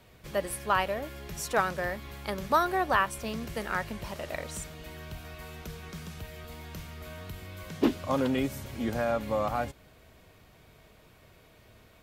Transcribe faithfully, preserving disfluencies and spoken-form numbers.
that is lighter, stronger, and longer lasting than our competitors. Underneath, you have uh, high